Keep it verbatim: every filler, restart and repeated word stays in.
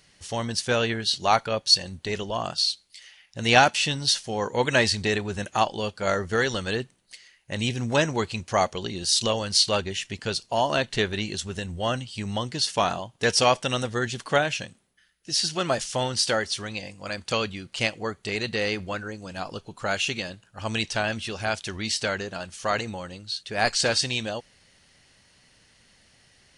performance failures, lockups, and data loss. And the options for organizing data within Outlook are very limited, and even when working properly is slow and sluggish because all activity is within one humongous file that's often on the verge of crashing. This is when my phone starts ringing, when I'm told you can't work day to day wondering when Outlook will crash again, or how many times you'll have to restart it on Friday mornings to access an email.